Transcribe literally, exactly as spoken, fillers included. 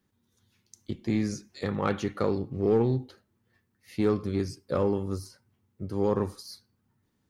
It is a magical world filled with elves, dwarves,